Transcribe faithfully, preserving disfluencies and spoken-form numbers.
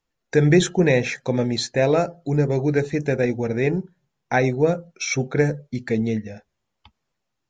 També es coneix com a mistela una beguda feta d'aiguardent, aigua, sucre i canyella.